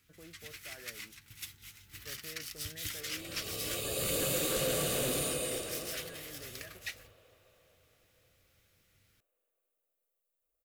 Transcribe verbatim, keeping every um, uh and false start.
कोई पोस्ट आ जाएगी, जैसे तुमने कहीं